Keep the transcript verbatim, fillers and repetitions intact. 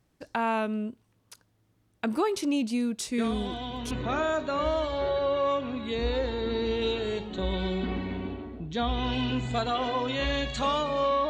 um, I'm going to need you to...